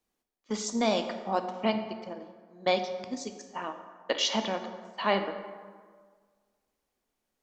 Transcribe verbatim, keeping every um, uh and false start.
The snake pawed frantically, making hissing sounds that shattered the silence.